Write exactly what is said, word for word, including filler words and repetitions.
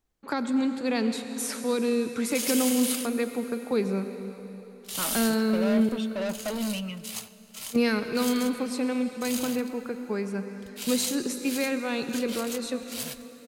bocados muito grandes, se for, por isso é que eu não uso quando é pouca coisa. Ah, um, se calhar falha minha. Yeah, não, não funciona muito bem quando é pouca coisa. Mas se estiver bem, por exemplo, às vezes eu